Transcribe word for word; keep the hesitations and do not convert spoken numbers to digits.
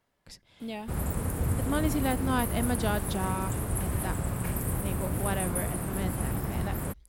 Yeah. Et mä olin silleen, että no, et en mä judgea, että niinku whatever, että mä menen terapialle.